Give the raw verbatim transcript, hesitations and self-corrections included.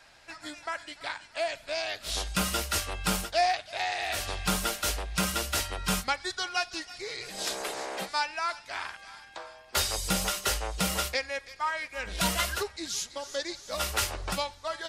Manica F X. F X. Maldito Latin Kids. Malaca. El Spider. Lucas Momberito. Mongoyo